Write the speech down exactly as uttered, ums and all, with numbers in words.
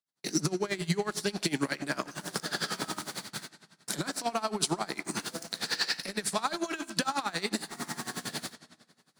the way you're thinking right now. And I thought I was right. And if I would have died